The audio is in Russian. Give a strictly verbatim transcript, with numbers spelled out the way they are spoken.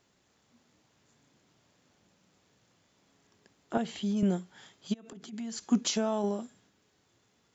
афина я по тебе скучала